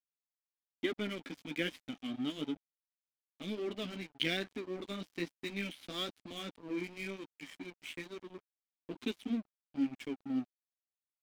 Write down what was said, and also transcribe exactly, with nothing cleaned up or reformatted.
Ya ben o kısmı gerçekten anlamadım. Ama orada hani geldi oradan sesleniyor, saat maat oynuyor, düşüyor bir şeyler olur. O kısmı hani çok mantıklı.